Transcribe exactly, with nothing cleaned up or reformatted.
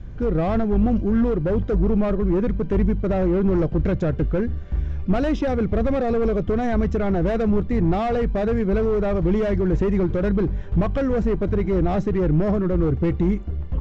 ராணுவமும் உள்ளூர் பௌத்த குருமார்களும் எதிர்ப்பு தெரிவிப்பதாக எழுந்துள்ள குற்றச்சாட்டுக்கள். மலேசியாவில் பிரதமர் அலுவலக துணை அமைச்சரான வேதமூர்த்தி நாளை பதவி விலகுவதாக வெளியாகியுள்ள செய்திகள் தொடர்பில் மக்கள் ஓசை பத்திரிகையின் ஆசிரியர் மோகனுடன் ஒரு பேட்டி.